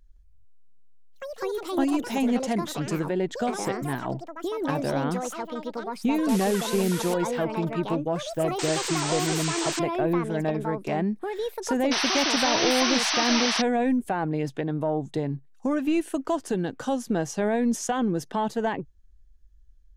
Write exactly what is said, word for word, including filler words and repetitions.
Are you paying attention to the village gossip now? Ada asked. You know she enjoys helping people wash their dirty linen in public over and over again, so they forget about all the scandals her own family has been involved in. Or have you forgotten that Cosmas, her own son, was part of that